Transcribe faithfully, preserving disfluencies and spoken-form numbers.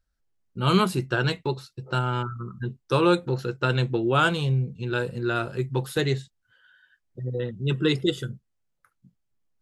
No, no, si está en Xbox, está en todos los Xbox, está en Xbox One y en, en la, en la Xbox Series, eh, y en PlayStation.